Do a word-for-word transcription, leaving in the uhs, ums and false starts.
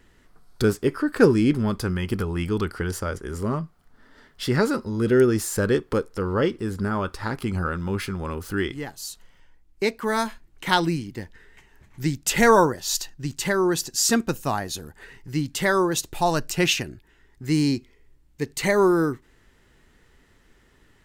Does Iqra Khalid want to make it illegal to criticize Islam? She hasn't literally said it, but the right is now attacking her in Motion one oh three. Yes. Iqra Khalid, the terrorist, the terrorist sympathizer, the terrorist politician, the the terror